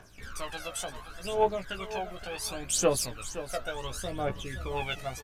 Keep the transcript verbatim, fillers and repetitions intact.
cały czas do przodu. Załogą tego czołgu to są trzy osoby. K T Eurosama, czyli kołowy transport.